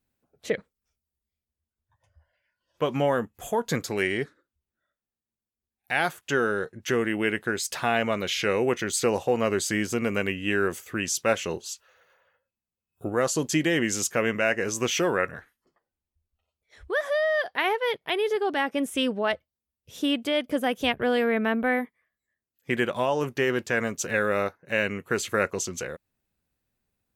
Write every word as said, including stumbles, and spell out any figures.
True. But more importantly, after Jodie Whittaker's time on the show, which is still a whole nother season and then a year of three specials, Russell T Davies is coming back as the showrunner. Woohoo! I haven't, I need to go back and see what he did because I can't really remember. He did all of David Tennant's era and Christopher Eccleston's era.